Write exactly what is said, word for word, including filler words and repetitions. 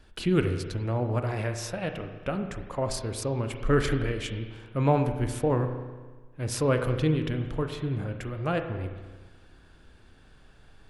Curious to know what I had said or done to cause her so much perturbation a moment before, and so I continued to importune her to enlighten me.